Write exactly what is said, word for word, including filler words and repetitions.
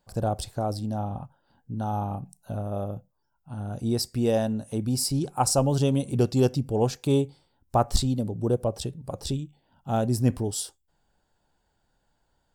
která přichází na, na uh, E S P N, A B C a samozřejmě i do této položky patří, nebo bude patřit, patří uh, Disney plus.